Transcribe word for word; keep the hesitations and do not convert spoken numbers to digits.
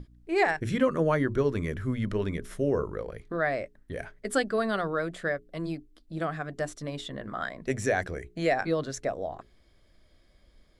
Yeah. If you don't know why you're building it, who are you building it for, really? Right. Yeah. It's like going on a road trip and you, you don't have a destination in mind. Exactly. Yeah. You'll just get lost.